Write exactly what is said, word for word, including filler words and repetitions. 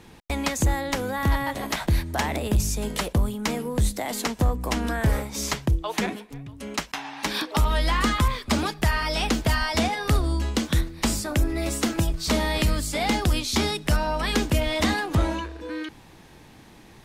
Venía a saludar, parece que hoy me gustas un poco más. Okay. Hola, ¿cómo tal? Dale, uh. So nice to meet you. You said we should go and get a room.